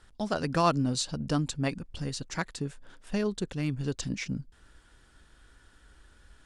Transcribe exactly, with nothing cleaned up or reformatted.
All that the gardeners had done to make the place attractive failed to claim his attention.